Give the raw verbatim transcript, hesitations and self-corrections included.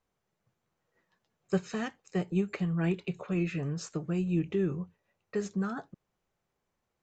The fact that you can write equations the way you do does not